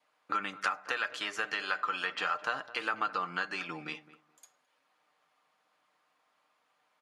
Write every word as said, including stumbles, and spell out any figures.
Rimangono intatte la chiesa della Collegiata e la Madonna dei Lumi.